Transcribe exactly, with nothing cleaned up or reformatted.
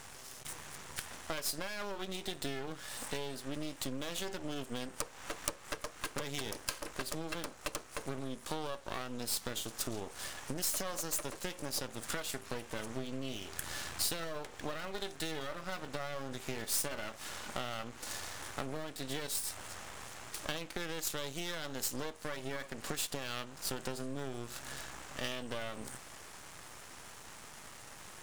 Alright, so now what we need to do is we need to measure the movement right here. This movement when we pull up on this special tool. And this tells us the thickness of the pressure plate that we need. So what I'm going to do, I don't have a dial indicator set up. Um, I'm going to just anchor this right here on this lip right here. I can push down so it doesn't move. And um,